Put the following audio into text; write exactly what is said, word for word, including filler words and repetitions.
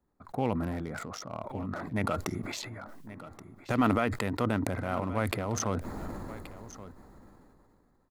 kolme neljäsosaa on negatiivisia. Tämän väitteen todenperää on vaikea osoittaa.